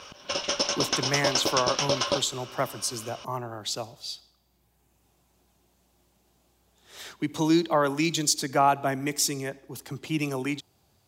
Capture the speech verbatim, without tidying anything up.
with demands for our own personal preferences that honor ourselves. We pollute our allegiance to God by mixing it with competing allegiance.